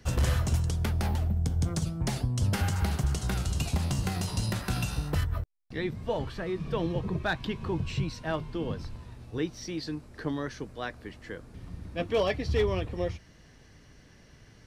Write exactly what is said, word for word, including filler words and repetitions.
Hey folks, how you doing? Welcome back, Kid Cochise Outdoors. Late season commercial blackfish trip. Now Bill, I can say we're on a commercial